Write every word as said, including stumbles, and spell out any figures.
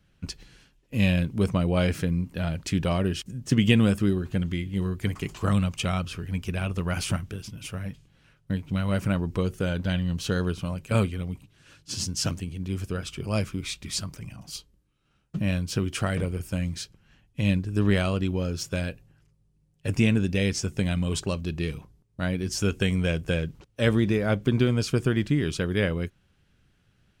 and with my wife and uh, two daughters. To begin with, we were going to be we were going to get grown-up jobs. We were going to get out of the restaurant business, right? My wife and I were both uh, dining room servers. We're like, oh, you know, we, this isn't something you can do for the rest of your life. We should do something else. And so we tried other things. And the reality was that at the end of the day, it's the thing I most love to do, right? It's the thing that, that every day, I've been doing this for thirty-two years. Every day I wake